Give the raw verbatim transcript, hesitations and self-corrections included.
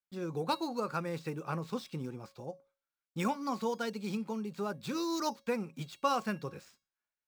じゅうごカ国が加盟しているあの組織によりますと、日本の相対的貧困率は じゅうろくてんいちパーセント です。